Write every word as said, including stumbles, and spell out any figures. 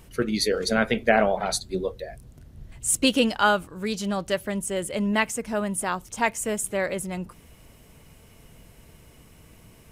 for these areas. And I think that all has to be looked at. Speaking of regional differences, in Mexico and South Texas, there is an